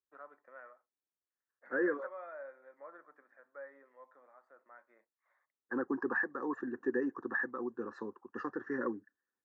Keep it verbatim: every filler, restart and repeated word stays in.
رهاب اجتماعي بقى. انت ايوه. بقى المواد اللي كنت بتحبها ايه؟ المواقف اللي حصلت معاك ايه؟ انا كنت بحب قوي في الابتدائي، كنت بحب قوي الدراسات، كنت شاطر فيها قوي.